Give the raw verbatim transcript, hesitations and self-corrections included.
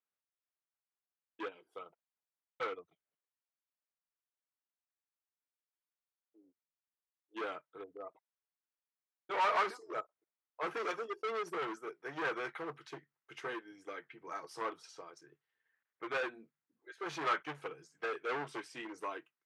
Yeah, fair. Fair enough. Mm. Yeah, and then that. No, I I see that. I think I think the thing is though is that they yeah, they're kind of partic portrayed as, like, people outside of society, but then, especially like Goodfellas, they're they're also seen as, like